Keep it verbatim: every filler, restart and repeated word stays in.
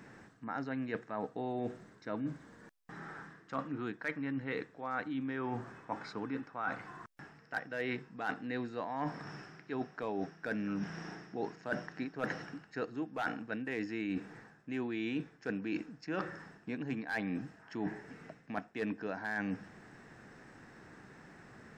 mã doanh nghiệp vào ô trống. Chọn gửi cách liên hệ qua email hoặc số điện thoại. Tại đây bạn nêu rõ yêu cầu cần bộ phận kỹ thuật trợ giúp bạn vấn đề gì. Lưu ý chuẩn bị trước những hình ảnh chụp mặt tiền cửa hàng.